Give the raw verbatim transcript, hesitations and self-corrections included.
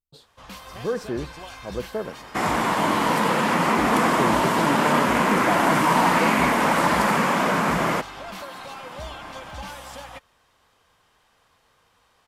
versus public servants.